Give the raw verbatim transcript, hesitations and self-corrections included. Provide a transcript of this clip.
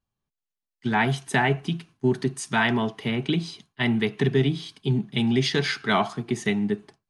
Gleichzeitig wurde zweimal täglich ein Wetterbericht in englischer Sprache gesendet.